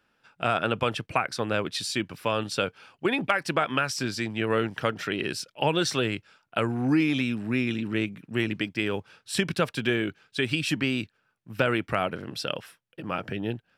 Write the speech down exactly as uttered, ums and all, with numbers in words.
uh, and a bunch of plaques on there, which is super fun. So winning back-to-back Masters in your own country is honestly a really, really, really, really big deal. Super tough to do. So he should be very proud of himself, in my opinion.